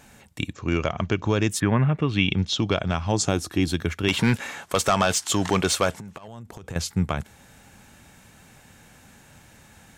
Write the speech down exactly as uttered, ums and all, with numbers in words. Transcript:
Die frühere Ampelkoalition hatte sie im Zuge einer Haushaltskrise gestrichen, was damals zu bundesweiten Bauernprotesten bei